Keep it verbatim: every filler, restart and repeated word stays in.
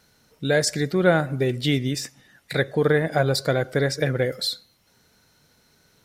La escritura del yidis recurre a los caracteres hebreos.